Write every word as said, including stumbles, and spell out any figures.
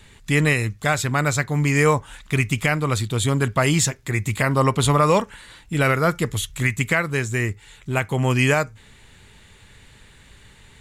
tiene cada semana saca un video criticando la situación del país, criticando a López Obrador, y la verdad que pues criticar desde la comodidad